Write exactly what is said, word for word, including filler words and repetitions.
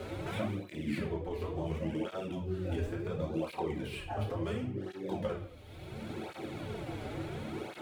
E jogo após jogo vamos melhorando e acertando algumas coisas, mas também comprando.